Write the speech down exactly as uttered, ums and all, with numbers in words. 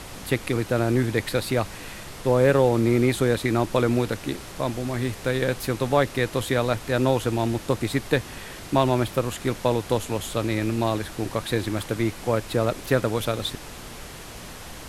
Tsekki oli tänään yhdeksäs ja tuo ero on niin iso ja siinä on paljon muitakin ampumahiihtäjiä, että sieltä on vaikea tosiaan lähteä nousemaan, mutta toki sitten maailmanmestaruuskilpailut Oslossa niin maaliskuun kaksi ensimmäistä viikkoa, että siellä, sieltä voi saada sitten